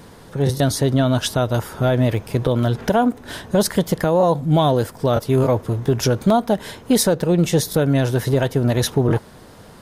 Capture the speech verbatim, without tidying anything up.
Президент Соединенных Штатов Америки Дональд Трамп раскритиковал малый вклад Европы в бюджет НАТО и сотрудничество между Федеративной Республикой